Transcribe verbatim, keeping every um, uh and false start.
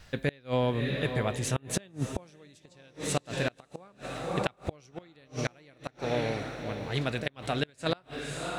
epe edo epe bat izan zen, Postboy disketxean ateratakoa, eta Postboyren garai hartako, bueno, hainbat eta hainbat talde bezala,